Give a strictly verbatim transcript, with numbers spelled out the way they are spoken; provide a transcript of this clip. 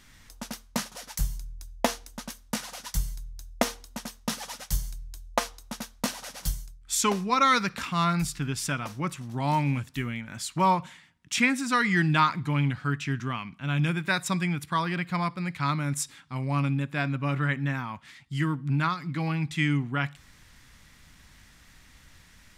So what are the cons to this setup? What's wrong with doing this? Well, chances are you're not going to hurt your drum. And I know that that's something that's probably going to come up in the comments. I want to nip that in the bud right now. You're not going to wreck